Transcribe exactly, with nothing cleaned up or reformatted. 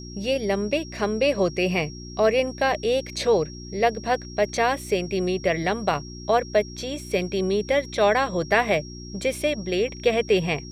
ये लंबे खंबे होते हैं और इनका एक छोर लगभग पचास सेंटीमीटर लंबा और पच्चीस सेंटीमीटर चौड़ा होता है, जिसे ब्लेड कहते हैं।